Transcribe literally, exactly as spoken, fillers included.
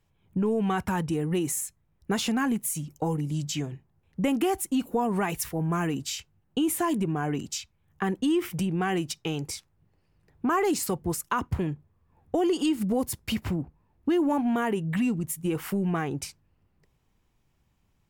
no matter their race, nationality or religion. Dem get equal rights for marriage, inside the marriage, and if the marriage end. Marriage suppose happen only if both people wey wan marry gree with their full mind.